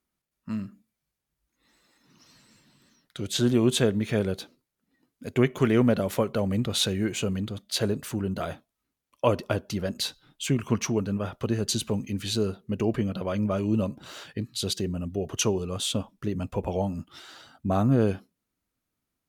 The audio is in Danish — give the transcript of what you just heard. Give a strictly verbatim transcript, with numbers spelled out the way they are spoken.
Mm. Du har tidligere udtalt, Michael, at, at du ikke kunne leve med, at der var folk, der var mindre seriøse og mindre talentfulde end dig, og at de vandt. Cykelkulturen, den var på det her tidspunkt inficeret med doping, og der var ingen vej udenom. Enten så steg man ombord på toget, eller også så blev man på perronen. Mange